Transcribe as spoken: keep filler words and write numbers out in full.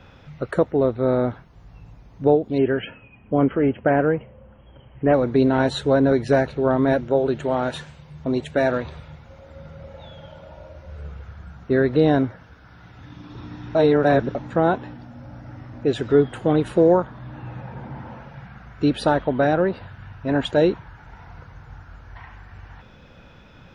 a couple of uh, voltmeters, one for each battery. That would be nice, so I know exactly where I'm at voltage wise on each battery. Here again, layer up front is a group twenty-four deep cycle battery, interstate.